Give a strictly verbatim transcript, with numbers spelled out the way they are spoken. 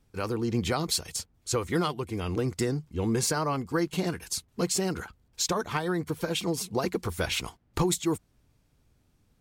at other leading job sites. So if you're not looking on LinkedIn, you'll miss out on great candidates like Sandra. Start hiring professionals like a professional. Post your